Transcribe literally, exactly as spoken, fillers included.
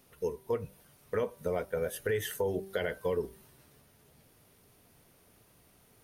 Orkhon, prop de la que després fou Karakorum.